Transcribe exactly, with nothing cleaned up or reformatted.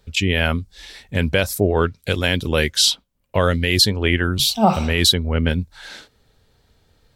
G M, and Beth Ford at Land O'Lakes are amazing leaders, oh. amazing women.